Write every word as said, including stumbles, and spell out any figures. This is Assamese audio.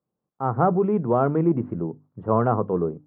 আহা বুলি দুৱাৰ মেলি দিছিলোঁ ঝৰ্ণাহঁতলৈ।